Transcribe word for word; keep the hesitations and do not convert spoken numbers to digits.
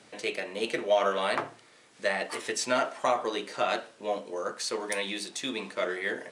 Take a naked water line that, if it's not properly cut, won't work, so we're going to use a tubing cutter here.